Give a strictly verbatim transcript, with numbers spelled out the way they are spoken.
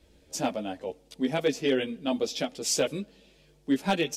tabernacle. We have it here in Numbers chapter seven. We've had it